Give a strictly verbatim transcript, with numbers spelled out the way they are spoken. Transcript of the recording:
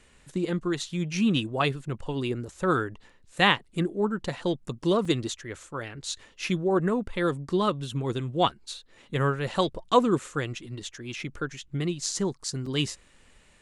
the Empress Eugenie, wife of Napoleon the Third, that, in order to help the glove industry of France, she wore no pair of gloves more than once. In order to help other French industries, she purchased many silks and laces.